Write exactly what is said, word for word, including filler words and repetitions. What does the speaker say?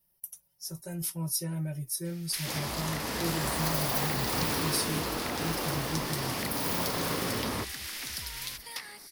Certaines frontières maritimes sont encore théoriquement des biens les plus précieux entre les deux pays.